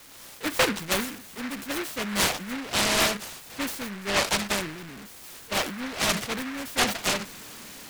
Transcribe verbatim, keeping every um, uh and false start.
It's a great indication that you are pushing your own limits, that you are putting yourself out